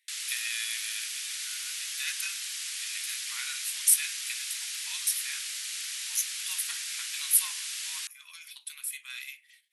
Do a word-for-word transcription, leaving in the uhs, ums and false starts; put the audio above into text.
الداتا اللي كانت معانا الفويسات كانت رو خالص، كان مظبوطه، فاحنا حبينا نصعب الموضوع على الاي اي، حطينا فيه بقى ايه